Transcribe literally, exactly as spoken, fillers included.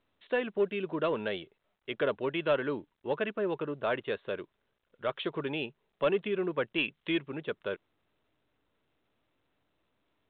Style పోటీలు కూడా ఉన్నాయి, ఇక్కడ పోటీదారులు ఒకరిపై ఒకరు దాడి చేస్తారు, రక్షకుడిని పనితీరును బట్టి తీర్పును చెప్తారు.